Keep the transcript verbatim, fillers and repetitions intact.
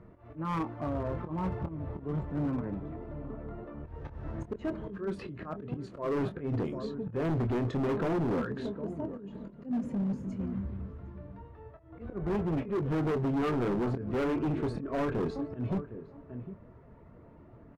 на uh, фанатам художественном рынке. First he copied his father's paintings, then began to make own works. Peter Bruegel the Younger was a very interesting artist, and he